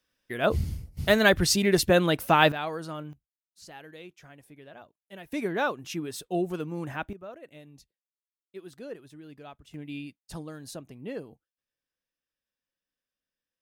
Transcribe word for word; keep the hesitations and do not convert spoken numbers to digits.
figure it out. And then I proceeded to spend like five hours on Saturday trying to figure that out. And I figured it out, and she was over the moon happy about it, and it was good. It was a really good opportunity to learn something new.